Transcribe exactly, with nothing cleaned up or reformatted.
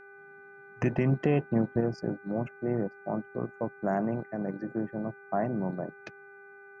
The dentate nucleus is mostly responsible for planning and execution of fine movement.